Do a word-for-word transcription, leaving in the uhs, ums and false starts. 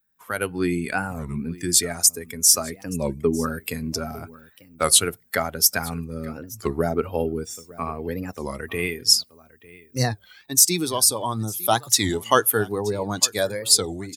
incredibly um, enthusiastic and psyched and loved the work, and uh, that sort of got us down the, the rabbit hole with uh, Waiting at the Latter Days. Yeah, and Steve was also on the faculty of Hartford where we all went together, so we